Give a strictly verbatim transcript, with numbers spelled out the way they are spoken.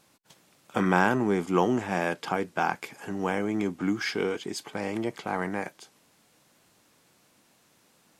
A man with long hair tied back and wearing a blue shirt is playing a clarinet.